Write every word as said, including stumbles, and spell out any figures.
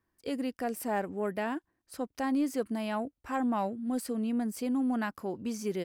एग्रिकालसार बर्डआ सप्तानि जोबनायाव फार्मआव मोसौनि मोनसे नमुनाखौ बिजिरो।